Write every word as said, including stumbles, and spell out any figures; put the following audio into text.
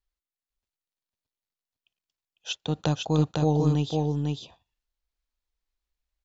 что такое полный полный